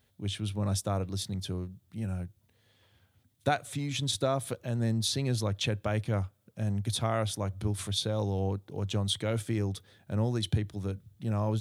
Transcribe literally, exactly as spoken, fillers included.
which was when I started listening to, you know, that fusion stuff, and then singers like Chet Baker and guitarists like Bill Frisell or or John Scofield and all these people that, you know, I was